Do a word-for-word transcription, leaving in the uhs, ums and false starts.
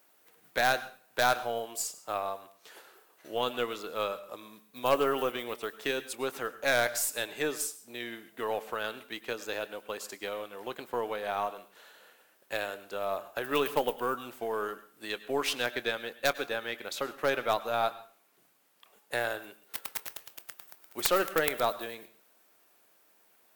bad bad homes. Um, one, there was a, a mother living with her kids with her ex and his new girlfriend because they had no place to go and they were looking for a way out. And and uh, I really felt a burden for the abortion epidemic, epidemic, and I started praying about that. And we started praying about doing